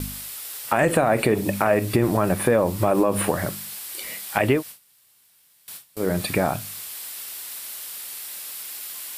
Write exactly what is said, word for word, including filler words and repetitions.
I thought I could, I didn't want to fail my love for him. I didn't want to unto God.